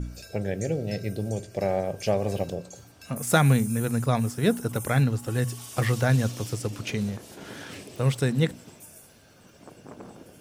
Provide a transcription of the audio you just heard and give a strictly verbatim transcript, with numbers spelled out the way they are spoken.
программирования и думают про Java-разработку. Самый, наверное, главный совет — это правильно выставлять ожидания от процесса обучения. Потому что некоторые